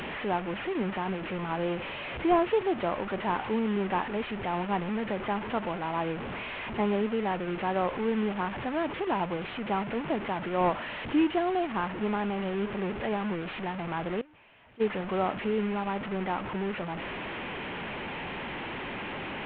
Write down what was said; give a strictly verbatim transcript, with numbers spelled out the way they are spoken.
ဆိုတာကိုစိတ်ဝင်စားနေချိန်မှာပဲပြည်အောင်စုလွှတ်တော်ဥက္ကဋ္ဌဦးဝင်းမြင့်ကလက်ရှိတာဝန်ကနေလွှတ်တော်ကြောင်းထွက်ပေါ်လာပါတယ်။နိုင်ငံရေးပြည်လာသူတွေကတော့ဦးဝင်းမြင့်ဟာသမ္မတဖြစ်လာပွဲရှိကြောင်းသုံးသပ်ကြပြီးတော့ဒီကြောင်းလဲဟာမြန်မာနိုင်ငံရေးဘလို့တရားမှုရှိလာနိုင်ပါတယ်။ဒီကြောင့်ကတော့ဖေးမြန်မာပိုင်းသတင်းတောက်ခုမှုဆောင်ပါ